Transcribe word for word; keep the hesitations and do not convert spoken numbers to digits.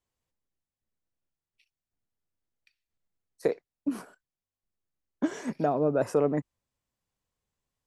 Sì. No, vabbè, solamente